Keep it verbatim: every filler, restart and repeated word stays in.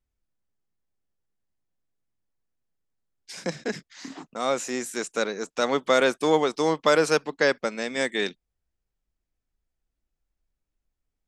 No, sí, sí, está, está muy padre. Estuvo, estuvo muy padre esa época de pandemia que